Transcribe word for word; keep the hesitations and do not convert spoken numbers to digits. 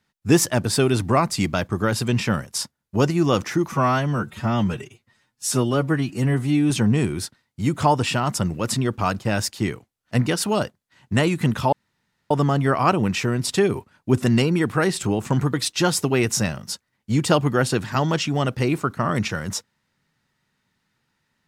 This episode is brought to you by Progressive Insurance. Whether you love true crime or comedy, celebrity interviews or news, you call the shots on what's in your podcast queue. And guess what? Now you can call them on your auto insurance too with the Name Your Price tool from Progressive, just the way it sounds. You tell Progressive how much you want to pay for car insurance,